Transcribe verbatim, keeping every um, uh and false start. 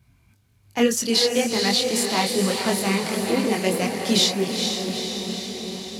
Először is érdemes tisztázni, hogy hazánk egy úgynevezett kis nép.